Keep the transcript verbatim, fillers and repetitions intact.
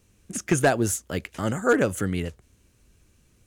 because that was like unheard of for me to